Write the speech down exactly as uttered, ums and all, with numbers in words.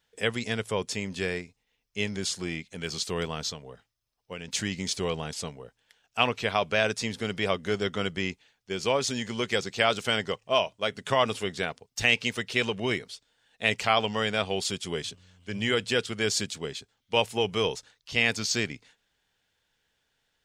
Every N F L team, Jay, in this league, and there's a storyline somewhere or an intriguing storyline somewhere. I don't care how bad a team's going to be, how good they're going to be. There's always something you can look at as a casual fan and go, oh, like the Cardinals, for example, tanking for Caleb Williams and Kyler Murray in that whole situation. The New York Jets with their situation. Buffalo Bills, Kansas City.